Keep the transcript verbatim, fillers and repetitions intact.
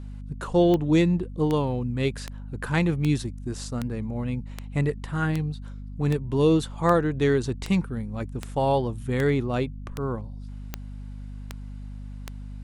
The cold wind alone makes a kind of music this Sunday morning, and at times when it blows harder there is a tinkering like the fall of very light pearls.